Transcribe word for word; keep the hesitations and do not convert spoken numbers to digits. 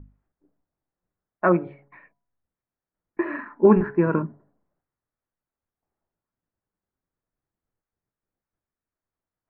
قوي. قول اختيارات.